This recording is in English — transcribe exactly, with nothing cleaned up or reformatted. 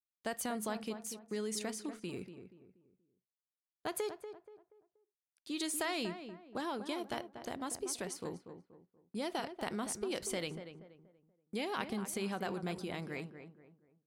That sounds like it's really stressful for you. That's it. You just say, wow, yeah, that, that must be stressful. Yeah, that, that must be upsetting. Yeah, I can see how that would make you angry.